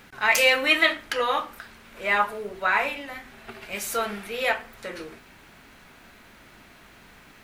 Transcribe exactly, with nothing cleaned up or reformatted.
A e winner clock e a rubaila e sondia tolu.